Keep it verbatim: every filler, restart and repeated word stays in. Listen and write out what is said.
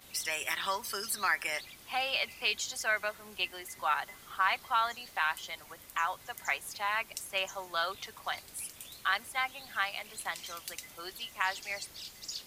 Today at Whole Foods Market. Hey, it's Paige DeSorbo from Giggly Squad. High quality fashion without the price tag. Say hello to Quince. I'm snagging high-end essentials like cozy cashmere.